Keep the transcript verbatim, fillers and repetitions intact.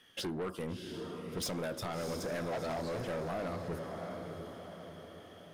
actually working for some of that time. I went to Amarillo, North Carolina with